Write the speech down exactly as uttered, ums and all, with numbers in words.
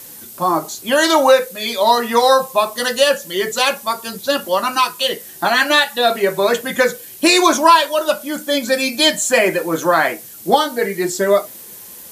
Punks, you're either with me or you're fucking against me. It's that fucking simple, and I'm not kidding. And I'm not W. Bush, because he was right. One of the few things that he did say that was right. One that he did say, well,